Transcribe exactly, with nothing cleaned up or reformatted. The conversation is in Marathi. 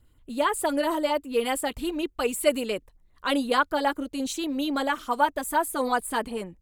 या संग्रहालयात येण्यासाठी मी पैसे दिलेत आणि या कलाकृतींशी मी मला हवा तसा संवाद साधेन.